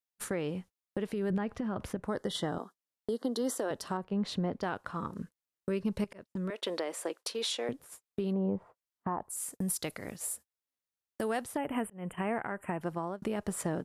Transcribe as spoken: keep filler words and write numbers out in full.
free, but if you would like to help support the show, you can do so at talking schmidt dot com, where you can pick up some merchandise like t-shirts, beanies, hats, and stickers. The website has an entire archive of all of the episodes,